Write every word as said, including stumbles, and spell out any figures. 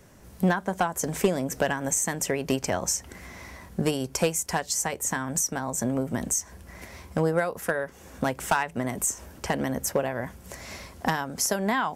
Not the thoughts and feelings, but on the sensory details. The taste, touch, sight, sound, smells, and movements. And we wrote for like five minutes, ten minutes, whatever. Um, so now